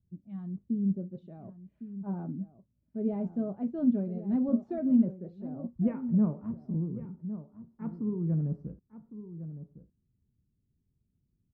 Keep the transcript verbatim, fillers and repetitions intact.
and scenes of the show. Um, but yeah, I still I still enjoyed it, and I will certainly miss this show. Yeah, no, absolutely, yeah, no, absolutely gonna miss it. Absolutely gonna miss it.